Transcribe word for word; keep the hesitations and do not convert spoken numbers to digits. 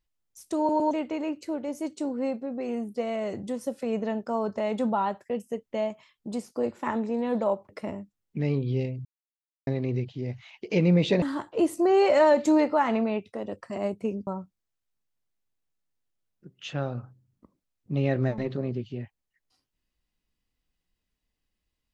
Story little एक छोटे से चूहे पे बेस्ड है जो सफेद रंग का होता है, जो बात कर सकता है, जिसको एक फैमिली ने अडॉप्ट किया है। नहीं, ये मैंने नहीं देखी है। एनिमेशन हाँ, इसमें अ, चूहे को एनिमेट कर रखा है आई थिंक। अच्छा, नहीं यार मैंने तो नहीं देखी है।